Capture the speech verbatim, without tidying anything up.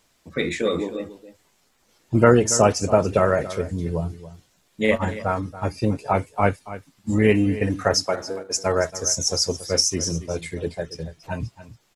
I'm pretty sure it will be. I'm very excited about the director of the new one. Yeah, I've, um, I think I've, I've, I've really been impressed by this director since I saw the first season of True Detective, and, and